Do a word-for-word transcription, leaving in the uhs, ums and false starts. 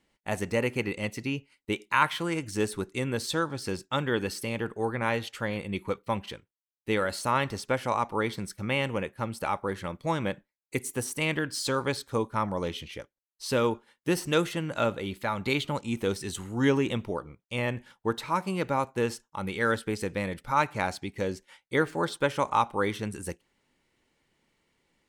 as a dedicated entity, they actually exist within the services under the standard organize, train, and equip function. They are assigned to Special Operations Command when it comes to operational employment. It's the standard service COCOM relationship. So this notion of a foundational ethos is really important. And we're talking about this on the Aerospace Advantage podcast because Air Force Special Operations is a